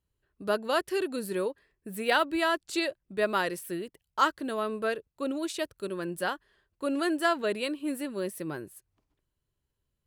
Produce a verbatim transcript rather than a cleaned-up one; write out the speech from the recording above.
بھگواتھر گُزریٛوو ضِیابِیات چہِ بٮ۪مارِ سۭتۍ اکھ نومبر کُنوُہ شیتھ کُنونزاہ، کُنونزاہ ؤرۍین ہٕنٛزِ وٲنٛسہِ منٛز۔